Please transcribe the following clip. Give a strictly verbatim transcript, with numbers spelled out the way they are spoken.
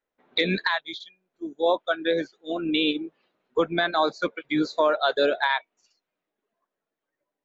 In addition to work under his own name, Goodman also produced for other acts.